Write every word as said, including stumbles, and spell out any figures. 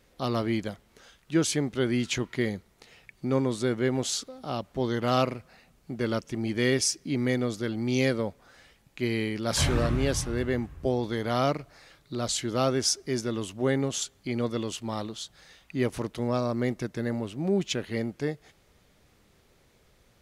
a la vida. Yo siempre he dicho que no nos debemos apoderar de la timidez y menos del miedo, que la ciudadanía se debe empoderar. Las ciudades es de los buenos y no de los malos, y afortunadamente tenemos mucha gente